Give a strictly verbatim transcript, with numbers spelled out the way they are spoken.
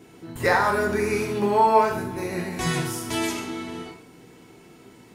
Gotta be more than this.